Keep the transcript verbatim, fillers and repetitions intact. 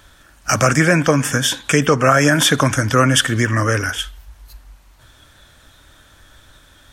A partir de entonces, Kate O'Brien se concentró en escribir novelas.